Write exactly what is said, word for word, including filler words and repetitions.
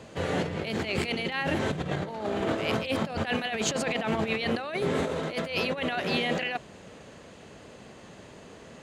este, generar um, esto tan maravilloso que estamos viviendo hoy. Este, y bueno, y entre los